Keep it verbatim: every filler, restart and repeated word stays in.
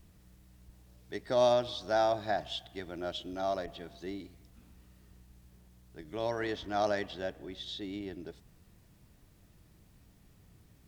because thou hast given us knowledge of thee, the glorious knowledge that we see in the